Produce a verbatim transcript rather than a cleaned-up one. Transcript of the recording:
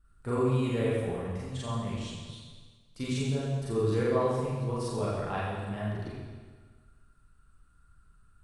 Go ye therefore and teach all nations, teaching them to observe all things whatsoever I have commanded you.